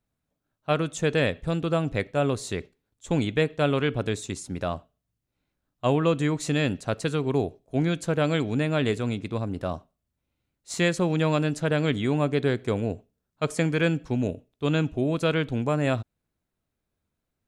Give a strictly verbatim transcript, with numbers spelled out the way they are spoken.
하루 최대 편도당 백 달러씩 총 이백 달러를 받을 수 있습니다. 아울러 뉴욕시는 자체적으로 공유 차량을 운행할 예정이기도 합니다. 시에서 운영하는 차량을 이용하게 될 경우 학생들은 부모 또는 보호자를 동반해야 합니다.